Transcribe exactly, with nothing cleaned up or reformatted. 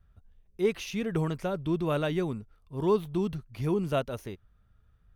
एक शिरढोणचा दूधवाला येऊन रोज दूध घेऊन जात असे.